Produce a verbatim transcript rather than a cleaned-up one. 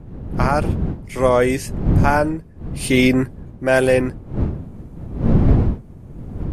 Ar, roedd, pan, llun, melyn.